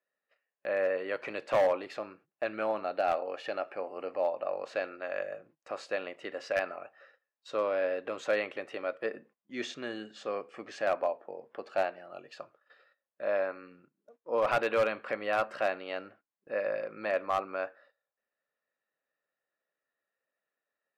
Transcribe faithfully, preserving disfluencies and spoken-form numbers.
eh, jag kunde ta liksom en månad där och känna på hur det var där och sen eh, ta ställning till det senare. Så eh, de sa egentligen till mig att just nu så fokuserar jag bara på, på träningarna liksom. Eh, och hade då den premiärträningen eh, med Malmö.